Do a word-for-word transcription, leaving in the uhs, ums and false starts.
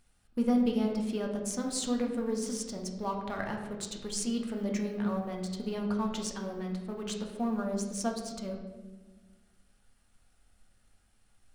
We then began to feel that some sort of a resistance blocked our efforts to proceed from the dream element to the unconscious element for which the former is the substitute.